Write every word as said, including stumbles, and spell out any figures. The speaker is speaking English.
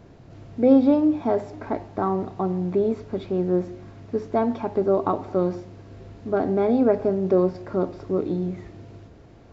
Beijing has cracked down on these purchases to stem capital outflows but many reckon those curbs will ease